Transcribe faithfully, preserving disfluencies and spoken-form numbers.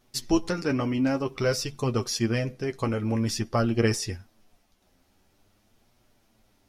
Disputa el denominado Clásico de Occidente con el Municipal Grecia.